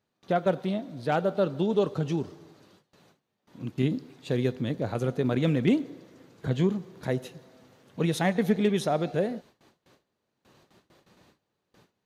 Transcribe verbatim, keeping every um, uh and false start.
क्या करती हैं? ज़्यादातर दूध और खजूर। उनकी शरीयत में कि हज़रत मरियम ने भी खजूर खाई थी, और ये साइंटिफिकली भी साबित है